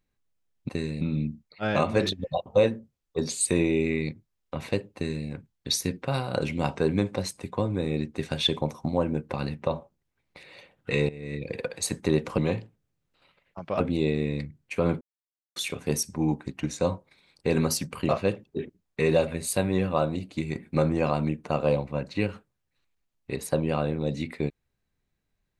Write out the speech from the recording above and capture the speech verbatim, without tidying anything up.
Euh, Ouais, En fait, je mais me rappelle, elle s'est, en fait, euh, je sais pas, je me rappelle même pas c'était quoi, mais elle était fâchée contre moi, elle me parlait pas. Et euh, c'était les premiers, sympa. premiers, tu vois, même sur Facebook et tout ça. Et elle m'a supprimé, en fait. Et elle avait sa meilleure amie qui est ma meilleure amie, pareil, on va dire. Et sa meilleure amie m'a dit que